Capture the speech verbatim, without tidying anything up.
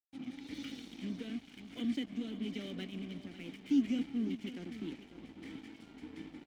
Juga omset jual beli jawaban ini mencapai tiga puluh juta rupiah.